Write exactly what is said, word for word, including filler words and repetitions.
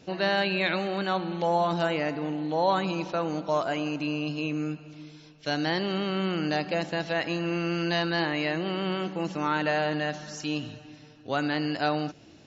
يبايعون الله يد الله فوق أيديهم فمن نكث فإنما ينكث على نفسه ومن أوفى